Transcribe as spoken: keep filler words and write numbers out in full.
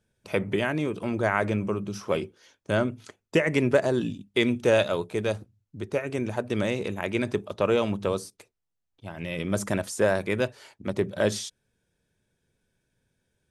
تحب يعني، وتقوم جاي عاجن برضو شويه. تمام. تعجن بقى ال- امتى او كده؟ بتعجن لحد ما ايه العجينه تبقى طريه ومتماسكه، يعني ماسكه نفسها كده، ما تبقاش